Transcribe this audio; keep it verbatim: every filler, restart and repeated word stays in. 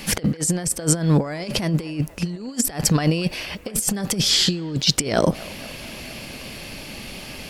if the business doesn't work and they lose that money, it's not a huge deal.